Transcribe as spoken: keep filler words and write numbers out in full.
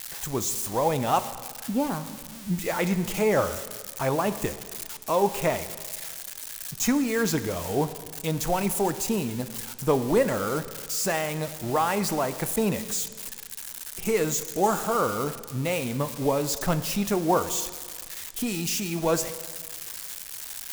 Was throwing up? Yeah. I didn't care. I liked it. Okay. Two years ago, in twenty fourteen, the winner sang Rise Like a Phoenix. His or her name was Conchita Wurst. He, she was...